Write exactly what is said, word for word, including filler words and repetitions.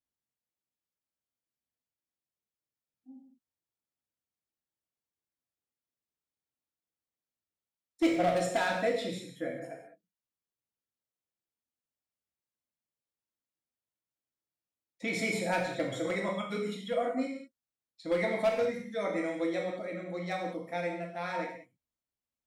Sì, però d'estate ci si... Cioè, sì, sì, sì, ah, diciamo, se vogliamo fare dodici giorni, se vogliamo fare dodici giorni non vogliamo to- e non vogliamo toccare il Natale,